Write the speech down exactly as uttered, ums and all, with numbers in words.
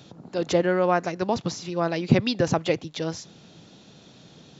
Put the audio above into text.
the general one like the more specific one like you can meet the subject teachers